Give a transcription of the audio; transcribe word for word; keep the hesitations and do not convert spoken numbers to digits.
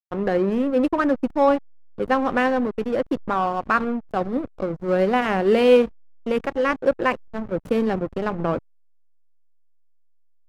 món đấy nếu như không ăn được thì thôi. Thế xong họ mang ra một cái đĩa thịt bò băm sống, ở dưới là lê lê cắt lát ướp lạnh, xong ở trên là một cái lòng đỏ